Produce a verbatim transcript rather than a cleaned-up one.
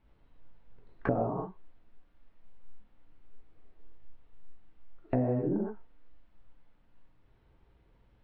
K, L,